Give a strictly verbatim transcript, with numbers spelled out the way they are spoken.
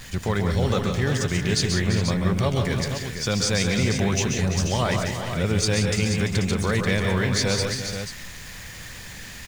Reporting the holdup appears to be disagreement among Republicans, some saying any abortion ends life, and others saying teen victims of rape and or incest